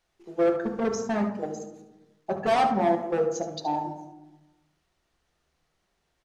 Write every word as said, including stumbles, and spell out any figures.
the work of those cyclists, a garden I played sometimes.